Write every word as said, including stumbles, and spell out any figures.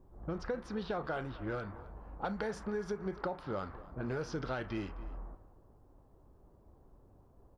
Sonst kannst du mich auch gar nicht hören. Am besten ist es mit Kopfhörern, dann hörst du drei D.